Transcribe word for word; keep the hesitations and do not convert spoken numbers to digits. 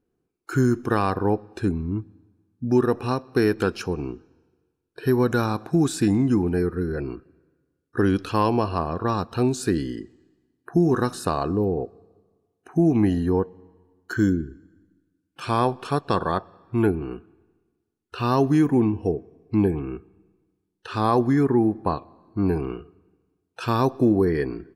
คือปรารภถึงบุรพเปตชนเทวดาผู้สิงอยู่ในเรือนหรือท้าวมหาราชทั้งสี่ผู้รักษาโลกผู้มียศคือท้าวทัตตรัตน์หนึ่งท้าววิรุณหกหนึ่งท้าววิรูปักษ์หนึ่งท้าวกุเวน